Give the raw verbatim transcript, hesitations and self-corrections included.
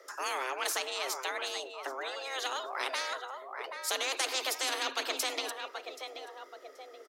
Oh, I want to say he is thirty-three years old right now. So do you think he can still help a contending?